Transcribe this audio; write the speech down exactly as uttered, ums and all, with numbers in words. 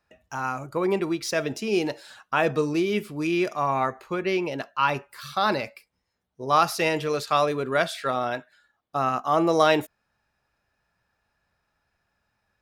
Uh, going into week seventeen, I believe we are putting an iconic Los Angeles Hollywood restaurant uh, on the line